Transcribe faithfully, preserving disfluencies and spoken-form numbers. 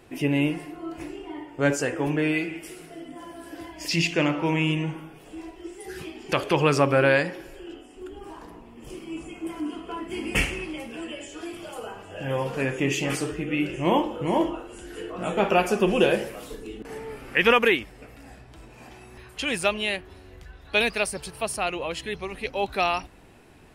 Stěny, vé cé kombi, střížka na komín, tak tohle zabere. Jo, tady taky ještě něco chybí. No, no, nějaká práce to bude. Je to dobrý. Čili za mě penetrace před fasádu a veškeré povrchy OK